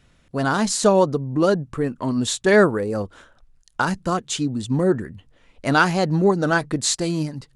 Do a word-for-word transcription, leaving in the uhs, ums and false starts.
When I saw the blood print on the stair rail, I thought she was murdered, and I had more than I could stand.